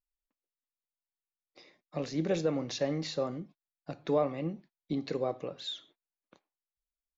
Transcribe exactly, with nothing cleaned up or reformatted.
Els llibres de Montseny són, actualment, introbables.